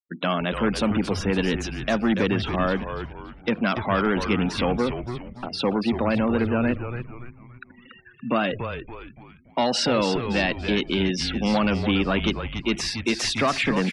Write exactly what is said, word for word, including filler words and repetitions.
done. I've heard some people say that it's every bit as hard, if not harder, as getting sober. Uh, sober people I know that have done it. But also that it is one of the, like, it, it's it's structured in